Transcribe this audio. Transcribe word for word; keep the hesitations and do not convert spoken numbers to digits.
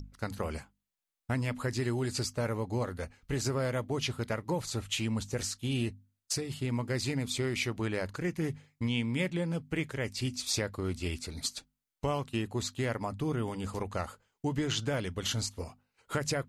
контроля. Они обходили улицы старого города, призывая рабочих и торговцев, чьи мастерские, цехи и магазины все еще были открыты, немедленно прекратить всякую деятельность. Палки и куски арматуры у них в руках убеждали большинство. Хотя